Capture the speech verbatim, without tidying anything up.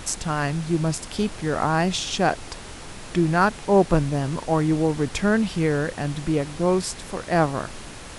Next time you must keep your eyes shut. Do not open them, or you will return here and be a ghost forever.